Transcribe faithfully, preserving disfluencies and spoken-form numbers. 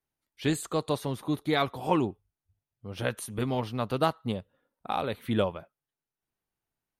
Wszystko to są skutki alkoholu. Rzec by można dodatnie, ale chwilowe.